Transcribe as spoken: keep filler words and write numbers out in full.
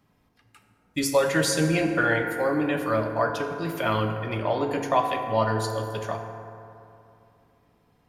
These larger symbiont-bearing foraminifera are typically found in the oligotrophic waters of the tropics.